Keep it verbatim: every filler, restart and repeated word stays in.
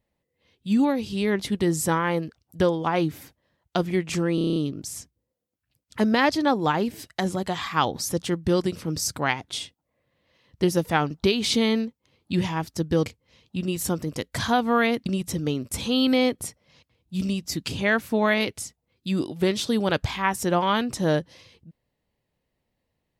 You are here to design the life of your dreams. Imagine a life as like a house that you're building from scratch. There's a foundation. You have to build. You need something to cover it. You need to maintain it. You need to care for it. You eventually want to pass it on to